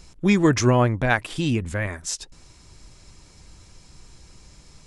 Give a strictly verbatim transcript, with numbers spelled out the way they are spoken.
We were drawing back. He advanced.